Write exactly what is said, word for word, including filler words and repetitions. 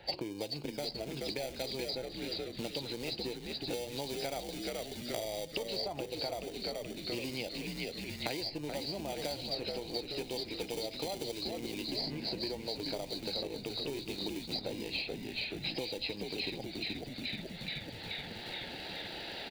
В один прекрасный момент у тебя оказывается на том же месте новый корабль. А, тот же самый это корабль, корабль или нет? А если мы возьмем и окажется, что вот те доски, которые откладывали, заменили, и с них соберем новый корабль, то кто из них будет настоящий? Что, зачем и почему?